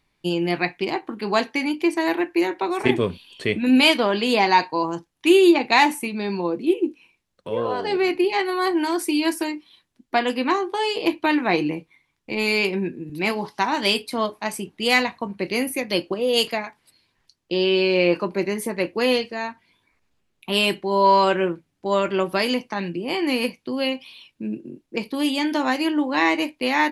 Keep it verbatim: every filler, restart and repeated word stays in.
ni respirar, porque igual tenés que saber respirar para Sí, correr. pues, sí. Me dolía la costilla, casi me morí. Yo de Oh, metida nomás, no, si yo soy, para lo que más doy es para el baile. Eh, me gustaba, de hecho, asistía a las competencias de cueca, eh, competencias de cueca, eh, por, por los bailes también. eh, estuve, mm, estuve yendo a varios lugares, teatros